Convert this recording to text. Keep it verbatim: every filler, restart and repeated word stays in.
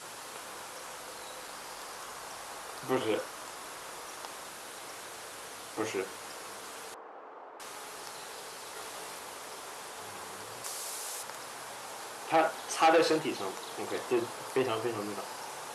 不是，不是，它插在身体上 ，OK， 这非常非常重要。